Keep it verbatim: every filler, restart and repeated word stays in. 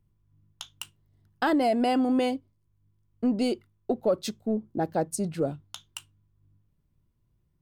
A na-eme emume ndị ụkọchukwu na Cathedral.